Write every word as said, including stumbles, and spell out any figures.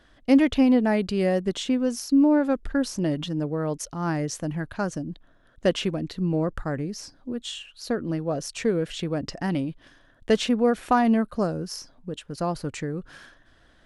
entertained an idea that she was more of a personage in the world's eyes than her cousin, that she went to more parties, which certainly was true if she went to any, that she wore finer clothes, which was also true,